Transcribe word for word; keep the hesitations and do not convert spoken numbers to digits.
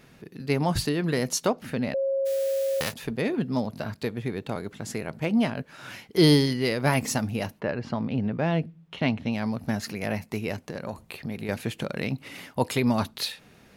Det måste ju bli ett stopp för det. Ett förbud mot att överhuvudtaget placera pengar i verksamheter som innebär kränkningar mot mänskliga rättigheter och miljöförstöring och klimat